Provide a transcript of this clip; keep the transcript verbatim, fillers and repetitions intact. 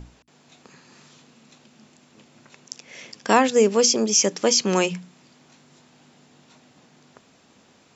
каждый восемьдесят восьмой